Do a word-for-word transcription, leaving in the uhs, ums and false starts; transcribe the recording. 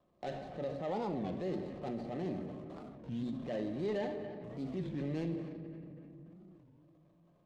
expressaven el mateix pensament, li caiguera difícilment